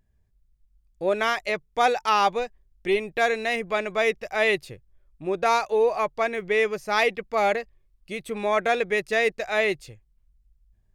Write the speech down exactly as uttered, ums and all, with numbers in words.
ओना एप्पल आब प्रिण्टर नहि बनबैत अछि, मुदा ओ अपन वेबसाइटपर किछु मॉडल बेचैत अछि।